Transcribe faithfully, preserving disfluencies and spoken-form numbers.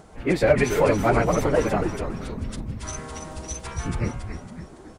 You, sir, have been spoiled by my wonderful neighbour.